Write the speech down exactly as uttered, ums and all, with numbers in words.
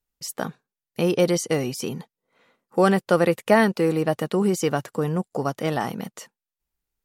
Ei edes öisin. Huonetoverit kääntyilivät ja tuhisivat kuin nukkuvat eläimet.